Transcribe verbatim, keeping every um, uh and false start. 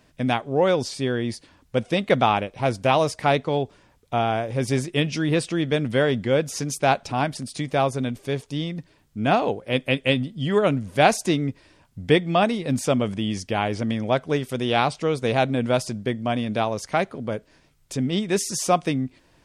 in that Royals series. But think about it. Has Dallas Keuchel, uh, has his injury history been very good since that time, since two thousand fifteen? No. And, and, and you're investing big money in some of these guys. I mean, luckily for the Astros, they hadn't invested big money in Dallas Keuchel. But to me, this is something